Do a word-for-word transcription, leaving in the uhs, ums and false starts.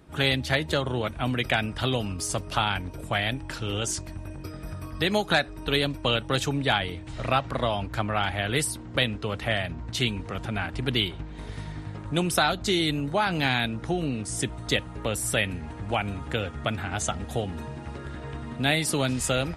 เครนใช้จรวดอเมริกันถล่มสะพานแคว้นเคิร์สก์เดโมแครตเตรียมเปิดประชุมใหญ่รับรองคามาลาแฮร์ริสเป็นตัวแทนชิงประธานาธิบดีหนุ่มสาวจีนว่างงานพุ่ง สิบเจ็ดเปอร์เซ็นต์ วันเกิดปัญหาสังคมในส่วนเสริม